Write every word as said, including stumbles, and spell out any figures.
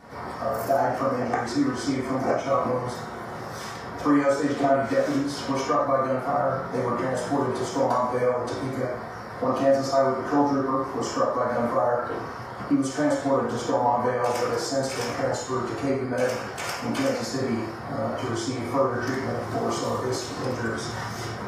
uh, died from injuries he received from gunshot wounds. Three Osage County deputies were struck by gunfire. They were transported to Stormont-Vail and Topeka. One Kansas Highway Patrol trooper was struck by gunfire. He was transported to Stormont-Vail, but has since been transferred to K V Med in Kansas City uh, to receive further treatment, of course, of his injuries.